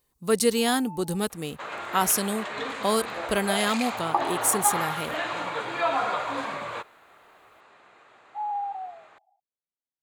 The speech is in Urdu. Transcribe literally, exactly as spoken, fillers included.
وجریان بدھ مت میں آسنوں اور پرانایموں کا ایک سلسلہ ہے۔